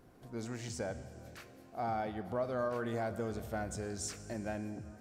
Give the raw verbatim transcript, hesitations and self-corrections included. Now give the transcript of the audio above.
This is what she said. Uh, your brother already had those offenses, and then